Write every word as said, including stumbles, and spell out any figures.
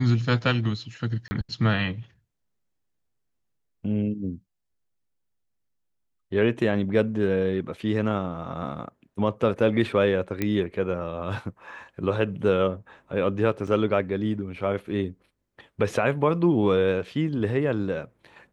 نزل فيها تلج بس مش فاكر كان اسمها ايه. مم. يا ريت يعني بجد يبقى فيه هنا تمطر تلج شوية تغيير كده. الواحد هيقضيها تزلج على الجليد ومش عارف ايه. بس عارف برضو في اللي هي